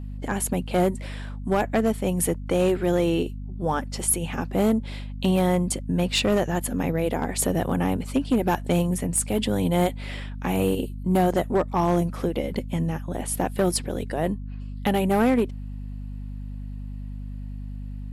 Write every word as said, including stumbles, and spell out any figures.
ask my kids, what are the things that they really want to see happen, and make sure that that's on my radar so that when I'm thinking about things and scheduling it, I know that we're all included in that list. That feels really good. And I know I already